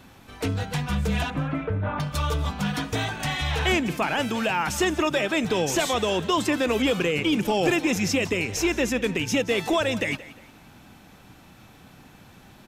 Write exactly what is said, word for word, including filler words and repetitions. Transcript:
En Farándula Centro de Eventos, sábado doce de noviembre, info tres uno siete, siete siete siete, cuarenta